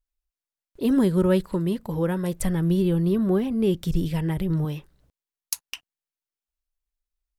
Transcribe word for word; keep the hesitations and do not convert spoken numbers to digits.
Ĩmwe igũrũ wa ikũmi kũhũra maita na mirioni ĩmwe nĩ ngiri igana rĩmwe.